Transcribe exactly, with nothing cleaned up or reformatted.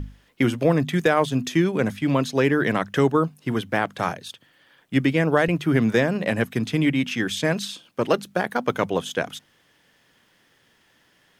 He was born in two thousand two, and a few months later, in October, he was baptized. You began writing to him then and have continued each year since, but let's back up a couple of steps.